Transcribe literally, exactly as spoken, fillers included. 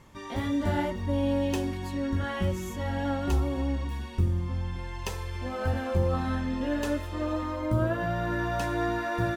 And I think to myself, what a wonderful world.